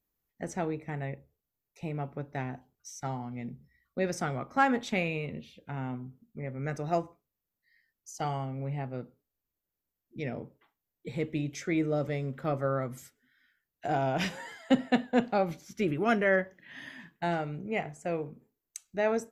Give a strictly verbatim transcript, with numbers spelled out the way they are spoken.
That's how we kind of came up with that song. And we have a song about climate change. Um, we have a mental health song. We have a, you know, hippie tree loving cover of, uh, of Stevie Wonder. Um, yeah. So that was,